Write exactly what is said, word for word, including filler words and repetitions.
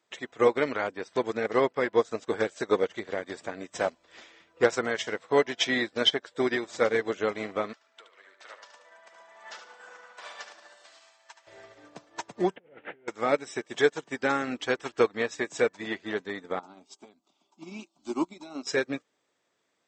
Program Radija Slobodna Evropa i bosansko-hercegovačkih radio stanica. Ja sam Ešref Hodžić i iz našeg studija u Sarajevu želim vam dobro jutro. Utorak, dvadeset četvrti dan četvrtog mjeseca dvije hiljade dvanaeste. i drugi dan sedmice